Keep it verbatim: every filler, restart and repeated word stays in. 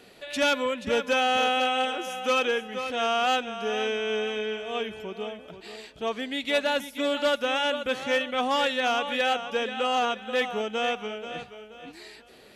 جمون به دست داره میخنده. آی خدا، راوی میگه دستور دادن به خیمه های ابی عبدالله حمله کنه.